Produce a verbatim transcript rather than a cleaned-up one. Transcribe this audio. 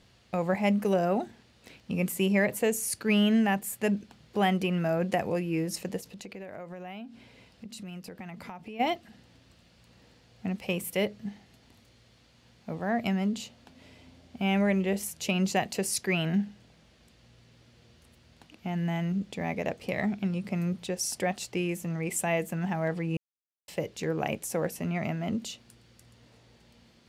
overhead glow. You can see here it says screen. That's the blending mode that we'll use for this particular overlay, which means we're going to copy it. I'm going to paste it over our image, and we're going to just change that to screen and then drag it up here. And you can just stretch these and resize them however you fit your light source in your image.